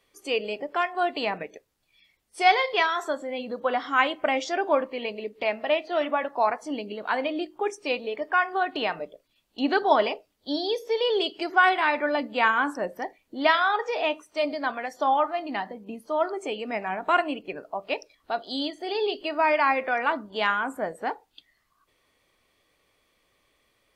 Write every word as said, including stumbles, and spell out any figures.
സ്റ്റേറ്റിലേക്ക് കൺവേർട്ട് ചെയ്യാൻ പറ്റും. ചില ഗ്യാസസിന് ഇതുപോലെ ഹൈ പ്രഷർ കൊടുത്തില്ലെങ്കിലും ടെമ്പറേച്ചർ ഒരുപാട് കുറച്ചില്ലെങ്കിലും അതിനെ ലിക്വിഡ് സ്റ്റേറ്റിലേക്ക് കൺവേർട്ട് ചെയ്യാൻ പറ്റും. ഇതുപോലെ ഈസിലി ലിക്വിഫൈഡ് ആയിട്ടുള്ള ഗ്യാസസ് ലാർജ് എക്സ്റ്റെന്റ് നമ്മുടെ സോൾവെന്റിനകത്ത് ഡിസോൾവ് ചെയ്യും എന്നാണ് പറഞ്ഞിരിക്കുന്നത്. ഓക്കെ, അപ്പം ഈസിലി ലിക്വിഫൈഡ് ആയിട്ടുള്ള ഗ്യാസസ്